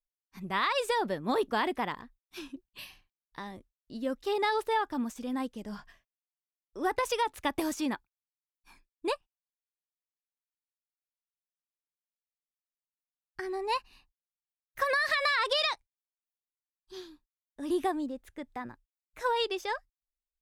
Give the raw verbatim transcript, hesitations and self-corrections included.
大丈夫、もう一個あるからあ、余計なお世話かもしれないけど、私が使ってほしいのね。あのね、この花あげる折り紙で作ったの。かわいいでしょ？